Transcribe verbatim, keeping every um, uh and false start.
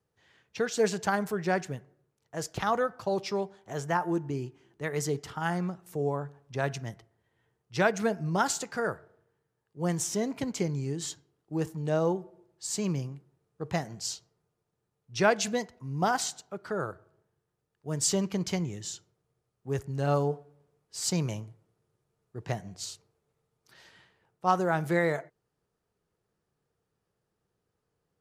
Church, there's a time for judgment. As countercultural as that would be, there is a time for judgment. Judgment must occur when sin continues with no seeming repentance. Judgment must occur when sin continues with no seeming repentance. Father, I'm very